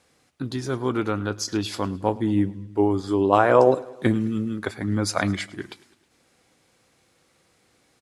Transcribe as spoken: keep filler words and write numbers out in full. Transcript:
Dieser wurde dann letztlich von Bobby Beausoleil im Gefängnis eingespielt.